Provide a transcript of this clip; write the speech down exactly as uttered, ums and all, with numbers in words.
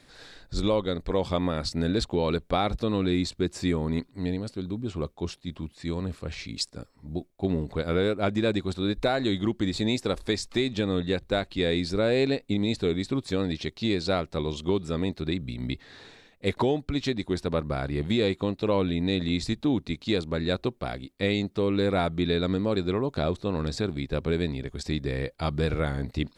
Slogan pro Hamas nelle scuole, partono le ispezioni. Mi è rimasto il dubbio sulla Costituzione fascista. Boh, comunque, al di là di questo dettaglio, i gruppi di sinistra festeggiano gli attacchi a Israele. Il ministro dell'istruzione dice: chi esalta lo sgozzamento dei bimbi è complice di questa barbarie. Via i controlli negli istituti, chi ha sbagliato paghi. È intollerabile. La memoria dell'Olocausto non è servita a prevenire queste idee aberranti.